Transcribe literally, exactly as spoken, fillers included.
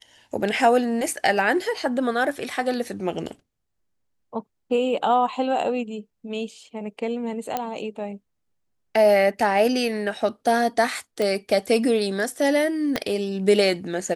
وبنحاول نسأل عنها لحد ما نعرف ايه الحاجة اللي في دماغنا. اوكي، اه حلوة قوي دي. ماشي، هنتكلم هنسأل على ايه طيب؟ آه تعالي نحطها تحت كاتيجوري مثلا البلاد مثلا.